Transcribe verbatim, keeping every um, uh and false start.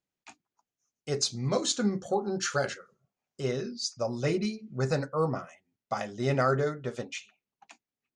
Its most important treasure is "The Lady with an Ermine" by Leonardo da Vinci.